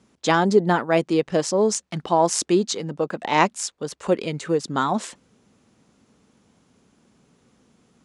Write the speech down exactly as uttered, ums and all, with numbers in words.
John did not write the epistles, and Paul's speech in the book of Acts was put into his mouth.